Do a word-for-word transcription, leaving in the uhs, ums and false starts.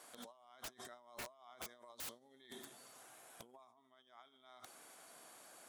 طاعتك وطاعة رسولك. اللهم اجعلنا